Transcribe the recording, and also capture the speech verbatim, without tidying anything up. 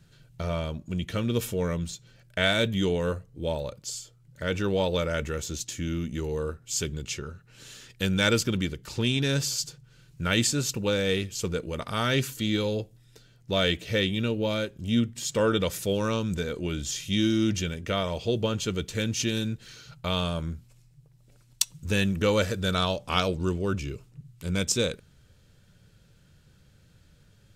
um, when you come to the forums, add your wallets. Add your wallet addresses to your signature. And that is going to be the cleanest, nicest way, so that when I feel like, hey, you know what, you started a forum that was huge and it got a whole bunch of attention, um, then go ahead, then I'll, I'll reward you. And that's it.